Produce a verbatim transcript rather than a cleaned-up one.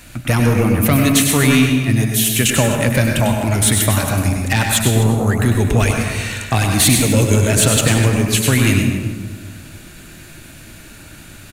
Download it on your phone. It's free, and it's just called F M Talk one oh six point five on the App Store or at Google Play. Uh, you see the logo, that's us. Download it. It's free, and